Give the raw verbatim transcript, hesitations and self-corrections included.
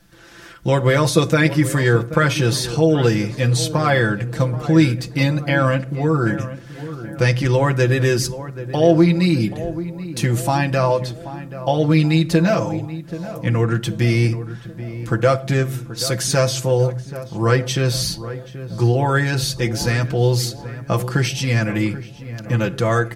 Lord, we also thank you for your precious, holy, inspired, complete, inerrant word. Thank you, Lord, that it is all we need to find out all we need to know in order to be productive, successful, righteous, glorious examples of Christianity in a dark